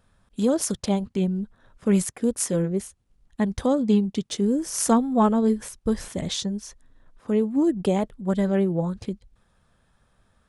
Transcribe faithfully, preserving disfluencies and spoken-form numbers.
He also thanked him for his good service and told him to choose some one of his possessions, for he would get whatever he wanted.